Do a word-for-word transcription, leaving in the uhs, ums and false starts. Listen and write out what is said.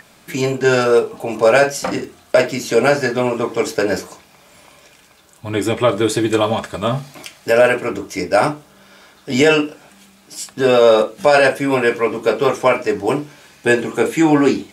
fiind cumpărați, achiziționați de domnul doctor Stănescu. Un exemplar deosebit de la matcă, da? De la reproducție, da. El uh, pare a fi un reproducător foarte bun, pentru că fiul lui